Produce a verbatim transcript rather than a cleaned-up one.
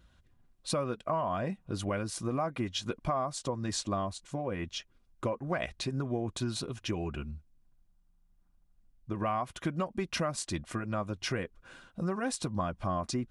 so that I, as well as the luggage that passed on this last voyage, got wet in the waters of Jordan. The raft could not be trusted for another trip, and the rest of my party